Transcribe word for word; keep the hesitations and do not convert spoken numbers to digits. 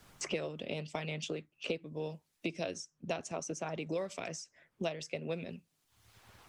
skilled and financially capable, because that's how society glorifies lighter-skinned women.